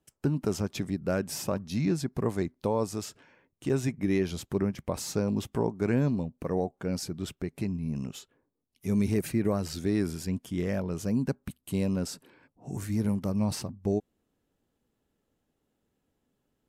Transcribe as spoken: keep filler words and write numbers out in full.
tantas atividades sadias e proveitosas que as igrejas por onde passamos programam para o alcance dos pequeninos. Eu me refiro às vezes em que elas, ainda pequenas, ouviram da nossa boca